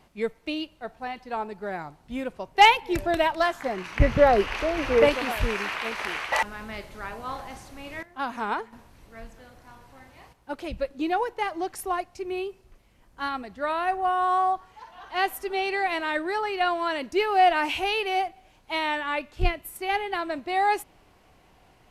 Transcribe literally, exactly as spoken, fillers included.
Your feet are planted on the ground. Beautiful. Thank you for that lesson. You're great. Thank you. Thank you, sweetie. Thank you. Um, I'm a drywall estimator. Uh-huh. Roseville, California. Okay, but you know what that looks like to me? I'm a drywall estimator, and I really don't want to do it. I hate it, and I can't stand it. I'm embarrassed.